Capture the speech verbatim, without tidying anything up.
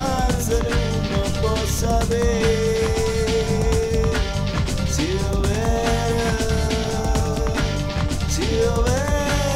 Solo uno può sapere se io